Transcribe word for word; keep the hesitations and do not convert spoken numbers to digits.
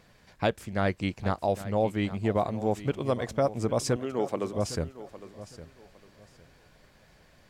Halbfinalgegner auf Norwegen hier bei Anwurf mit unserem Experten Sebastian Mühlenhof. Hallo Sebastian.